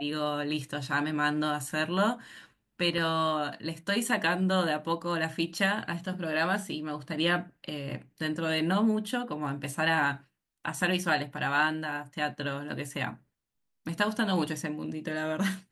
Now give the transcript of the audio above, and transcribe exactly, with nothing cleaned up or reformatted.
digo, listo, ya me mando a hacerlo, pero le estoy sacando de a poco la ficha a estos programas y me gustaría, eh, dentro de no mucho, como empezar a, a hacer visuales para bandas, teatro, lo que sea. Me está gustando mucho ese mundito, la verdad.